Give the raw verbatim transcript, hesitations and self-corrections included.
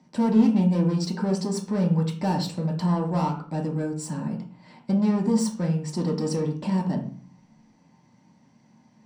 Toward evening they reached a crystal spring which gushed from a tall rock by the roadside, and near this spring stood a deserted cabin.